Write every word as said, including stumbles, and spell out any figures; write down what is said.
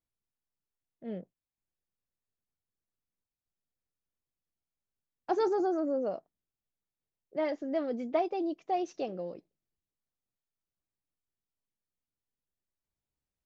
うん。あ、そうそうそうそうそうそう。で、そでも、じ大体肉体試験が多い。